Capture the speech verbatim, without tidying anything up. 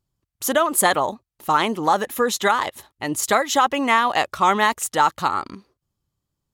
So don't settle. Find love at first drive and start shopping now at CarMax dot com.